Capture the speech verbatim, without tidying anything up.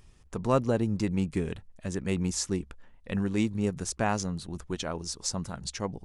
The bloodletting did me good, as it made me sleep, and relieved me of the spasms with which I was sometimes troubled.